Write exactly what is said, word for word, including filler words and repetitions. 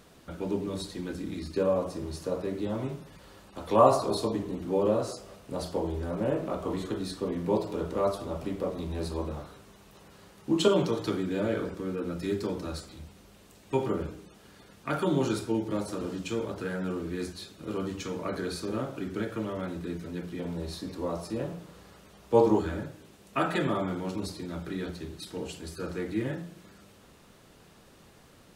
podobnosti medzi ich vzdelávacími stratégiami a klásť osobitný dôraz na spomínané ako východiskový bod pre prácu na prípadných nezhodách. Účelom tohto videa je odpovedať na tieto otázky. Poprvé, ako môže spolupráca rodičov a trénerov viesť rodičov agresora pri prekonávaní tejto nepríjemnej situácie? Po druhé, aké máme možnosti na prijatie spoločnej stratégie?